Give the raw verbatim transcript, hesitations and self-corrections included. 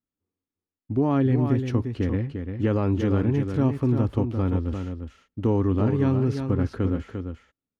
Bu alemde çok kere yalancıların etrafında toplanılır. Doğrular yalnız bırakılır.